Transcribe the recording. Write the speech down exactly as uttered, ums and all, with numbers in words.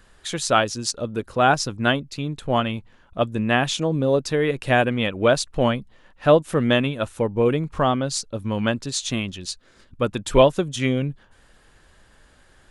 exercises of the class of nineteen twenty of the National Military Academy at West Point held for many a foreboding promise of momentous changes, but the twelfth of June